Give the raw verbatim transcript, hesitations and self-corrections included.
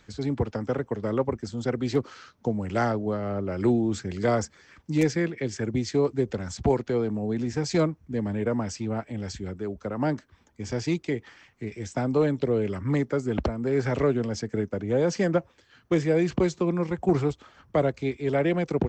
Esto es importante recordarlo porque es un servicio como el agua, la luz, el gas, y es el, el servicio de transporte o de movilización de manera masiva en la ciudad de Bucaramanga. Es así que, eh, estando dentro de las metas del plan de desarrollo en la Secretaría de Hacienda, pues se ha dispuesto unos recursos para que el área metropolitana